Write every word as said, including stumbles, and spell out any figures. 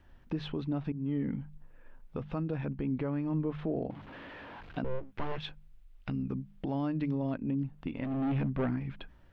This was nothing new. The thunder had been going on before, and the bright and the blinding lightning the enemy had braved.